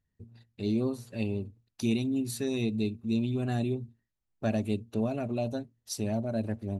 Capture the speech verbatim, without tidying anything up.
Ellos eh, quieren irse de, de, de millonarios para que toda la plata sea para